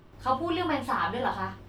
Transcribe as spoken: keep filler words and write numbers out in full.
เขาพูดเรื่องแมงสาบด้วยเหรอคะ